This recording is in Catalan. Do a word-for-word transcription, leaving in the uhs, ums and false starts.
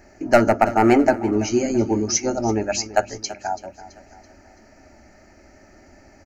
del Departament d'Ecologia i Evolució de la Universitat de Chicago.